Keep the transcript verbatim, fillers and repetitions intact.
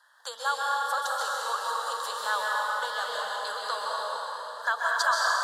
Tiến Long, Phó Chủ tịch Hội Hữu nghị Việt Lào, đây là một yếu tố khá quan trọng